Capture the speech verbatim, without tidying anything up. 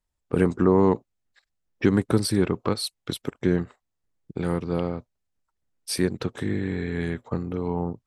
Por ejemplo, yo me considero paz, pues porque la verdad siento que cuando